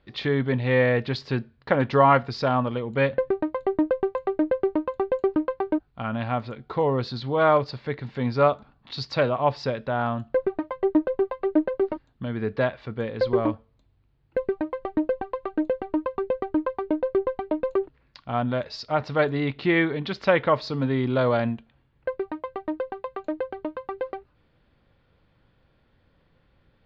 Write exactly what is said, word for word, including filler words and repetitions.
tube in here just to kind of drive the sound a little bit. And I have the chorus as well to thicken things up. Just take the offset down. Maybe the depth a bit as well. And let's activate the E Q and just take off some of the low end.